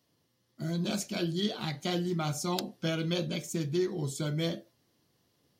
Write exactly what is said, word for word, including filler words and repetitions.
Un escalier en colimaçon permet d'accéder au sommet.